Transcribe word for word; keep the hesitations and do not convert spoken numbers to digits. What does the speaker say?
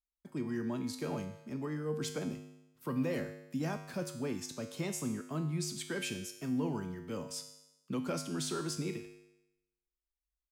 exactly where your money's going and where you're overspending. From there, the app cuts waste by canceling your unused subscriptions and lowering your bills. No customer service needed.